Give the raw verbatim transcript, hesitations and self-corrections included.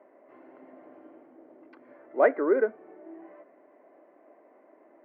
Like Garuda.